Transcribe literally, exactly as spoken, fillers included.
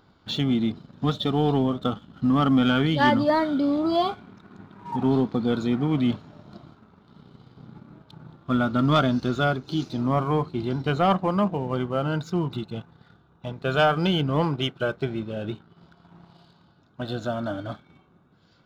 شوي دي اوس چې ورو ورو ورته نور ملاویږي نو ورو ورو په ګرځېدو دي ولا د نور انتظار کی چې نور روخي انتظار خو نه خو غریبانان څه وکړي که انتظار نه وي نو هم دی پراته دي دا دي جزانا نه